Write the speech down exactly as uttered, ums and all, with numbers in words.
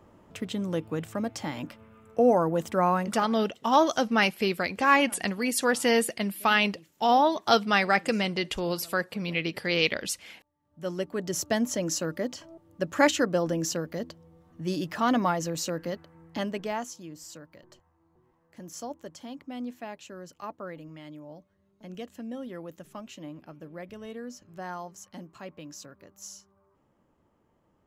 nitrogen liquid from a tank, or withdrawing. Download all of my favorite guides and resources and find all of my recommended tools for community creators. The liquid dispensing circuit, the pressure building circuit, the economizer circuit, and the gas use circuit. Consult the tank manufacturer's operating manual and get familiar with the functioning of the regulators, valves, and piping circuits.